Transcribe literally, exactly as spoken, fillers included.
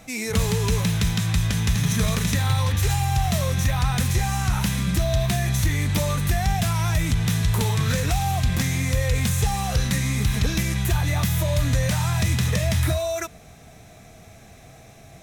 Giorgia, oh Giorgia, dove ci porterai? Con le lobby e i soldi l'Italia affonderai.